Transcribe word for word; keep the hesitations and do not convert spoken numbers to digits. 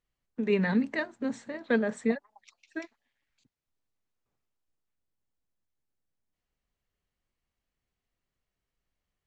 Dinámicas, no sé, relaciones. Sí.